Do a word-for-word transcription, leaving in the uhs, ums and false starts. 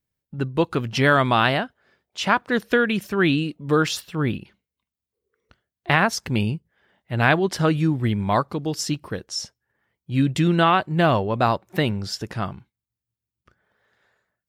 the book of Jeremiah, chapter thirty-three, verse three. Ask me, and I will tell you remarkable secrets you do not know about things to come.